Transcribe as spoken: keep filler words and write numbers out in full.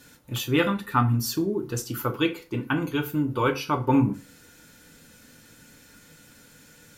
Erschwerend kam hinzu, dass die Fabrik den Angriffen deutscher Bomben